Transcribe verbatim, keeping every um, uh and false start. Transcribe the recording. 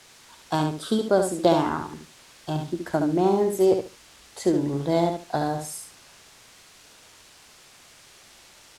and keep us down. And he commands it to let us